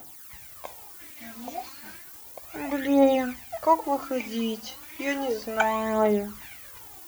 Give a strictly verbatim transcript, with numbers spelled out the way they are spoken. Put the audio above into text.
Блин, как выходить? Я не знаю.